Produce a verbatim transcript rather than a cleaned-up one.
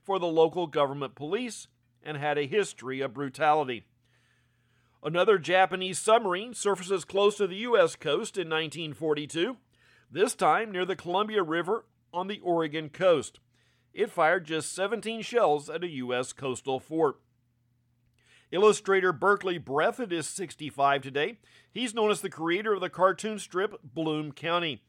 for the local government police and had a history of brutality. Another Japanese submarine surfaces close to the U S coast in nineteen forty-two, this time near the Columbia River on the Oregon coast. It fired just seventeen shells at a U S coastal fort. Illustrator Berkeley Breathitt is sixty-five today. He's known as the creator of the cartoon strip Bloom County.